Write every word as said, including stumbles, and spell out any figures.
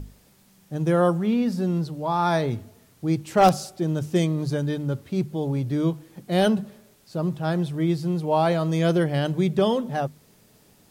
And there are reasons why we trust in the things and in the people we do, and sometimes reasons why, on the other hand, we don't have.